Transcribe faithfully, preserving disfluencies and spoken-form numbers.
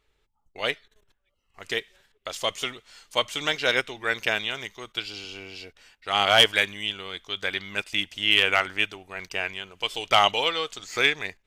Ouais, ok. Parce qu'il faut absolument, faut absolument que j'arrête au Grand Canyon. Écoute, je- je- je- j'en rêve la nuit, là. Écoute, d'aller me mettre les pieds dans le vide au Grand Canyon. Pas sauter en bas, là, tu le sais, mais.